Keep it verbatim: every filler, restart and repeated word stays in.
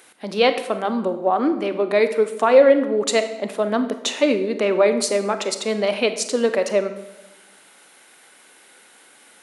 And yet for number one, they will go through fire and water, and for number two, they won't so much as turn their heads to look at him.